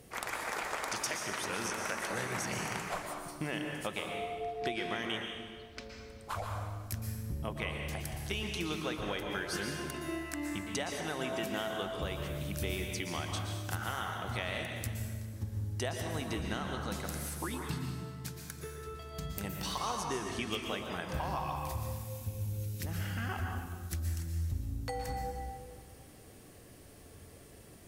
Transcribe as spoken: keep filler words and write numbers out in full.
Detective says that Glenn is a... Okay, Big Barney. Okay, I think you look like a white person. You definitely did not look like he bathed too much. Aha, okay. Definitely did not look like a freak. And positive he looked like my paw. Now how?